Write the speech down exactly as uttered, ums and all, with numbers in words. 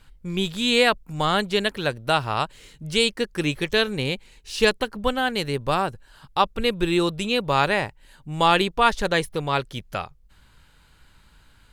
मिगी एह् अपमानजनक लगदा हा जे इक क्रिकटर ने शतक बनाने दे बाद अपने बरोधियें बारै माड़ी भाशा दा इस्तेमाल कीता।